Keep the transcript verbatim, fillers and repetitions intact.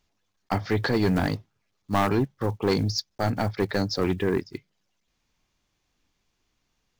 Africa Unite, Marley proclaims Pan-African solidarity.